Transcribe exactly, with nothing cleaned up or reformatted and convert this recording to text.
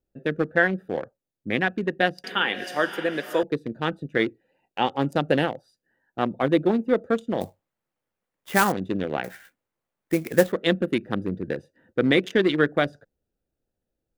that they're preparing for. May not be the best time. It's hard for them to focus and concentrate uh, on something else. Um, are they going through a personal challenge in their life? Think that's where empathy comes into this. But make sure that you request